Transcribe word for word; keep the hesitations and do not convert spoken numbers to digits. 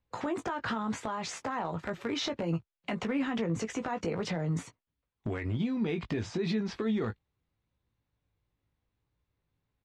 Quince.com slash style for free shipping and three hundred sixty-five day returns. When you make decisions for your